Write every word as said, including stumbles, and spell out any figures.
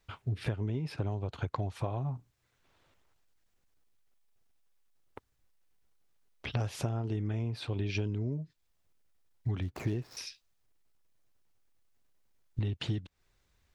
ou fermé selon votre confort, plaçant les mains sur les genoux ou les cuisses, les pieds